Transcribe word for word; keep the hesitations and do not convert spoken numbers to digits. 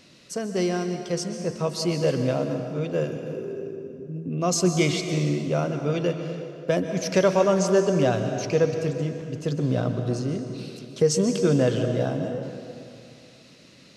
Sen de yani kesinlikle tavsiye ederim yani böyle nasıl geçti yani böyle ben üç kere falan izledim yani üç kere bitirdim bitirdim yani bu diziyi. Kesinlikle öneririm yani.